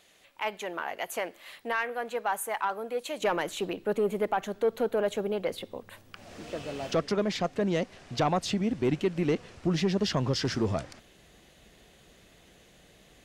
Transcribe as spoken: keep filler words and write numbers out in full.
একজন মারা গেছেন। নারায়ণগঞ্জে বাসে আগুন দিয়েছে জামায়াত শিবির। প্রতিনিধিদের পাঠানো তথ্য তোলা ছবি নিয়ে ডেস্ক রিপোর্ট। চট্টগ্রামের সাতকানিয়ায় জামাত শিবির ব্যারিকেড দিলে পুলিশের সাথে সংঘর্ষ শুরু হয়।